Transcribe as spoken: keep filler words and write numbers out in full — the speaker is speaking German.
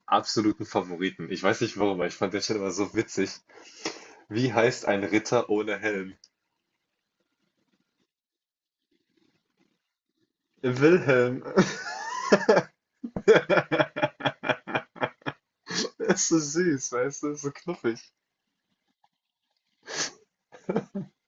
absoluten Favoriten. Ich weiß nicht warum, aber ich fand den schon immer so witzig. Wie heißt ein Ritter ohne Helm? Wilhelm. Das ist so süß, weißt du, so knuffig.